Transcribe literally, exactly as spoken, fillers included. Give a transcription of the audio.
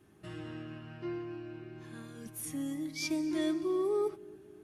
好自然的目